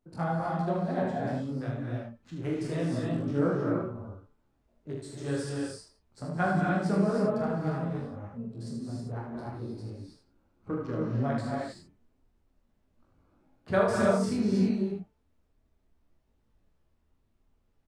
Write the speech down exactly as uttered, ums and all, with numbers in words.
the timelines don't match. And that she hates him and he hurt her. It's just, sometimes you need somebody, sometimes you don't. It just seems like that was the case for Joe and Lexi. Kelsey T.